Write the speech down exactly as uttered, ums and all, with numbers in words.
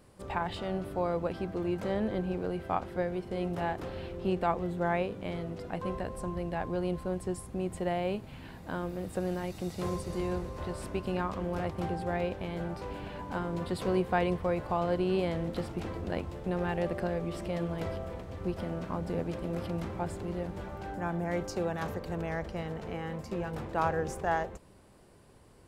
Passion for what he believed in, and he really fought for everything that he thought was right, and I think that's something that really influences me today, um, and it's something that I continue to do, just speaking out on what I think is right, and um, just really fighting for equality, and just be, like, no matter the color of your skin, like, we can all do everything we can possibly do. You know, I'm married to an African American and two young daughters that